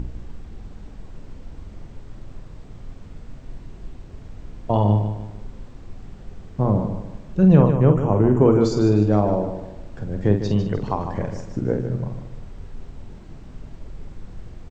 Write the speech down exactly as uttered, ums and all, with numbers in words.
哦，嗯，那你有你有考虑过，就是要可能可以进一个 podcast 之类的吗？